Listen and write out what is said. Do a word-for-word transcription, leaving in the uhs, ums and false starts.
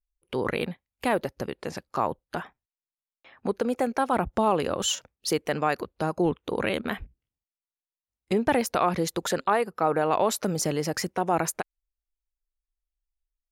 kulttuuriin käytettävyytensä kautta. Mutta miten tavarapaljous sitten vaikuttaa kulttuuriimme? Ympäristöahdistuksen aikakaudella ostamisen lisäksi tavarasta